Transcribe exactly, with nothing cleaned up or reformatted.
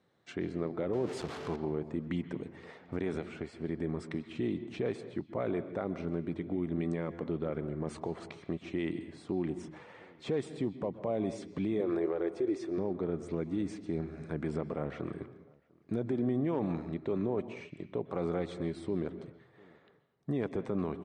Из новгородцев в пылу этой битвы, врезавшись в ряды москвичей, частью пали там же на берегу Ильменя под ударами московских мечей с улиц, частью попались в плен и воротились в Новгород злодейски обезображенные. Над Ильменем не то ночь, не то прозрачные сумерки. Нет, это ночь.